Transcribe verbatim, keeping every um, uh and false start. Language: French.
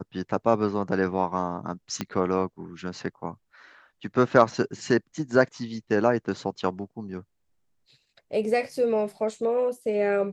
Puis t'as pas besoin d'aller voir un, un psychologue ou je ne sais quoi. Tu peux faire ce- ces petites activités-là et te sentir beaucoup mieux. Exactement, franchement, c'est un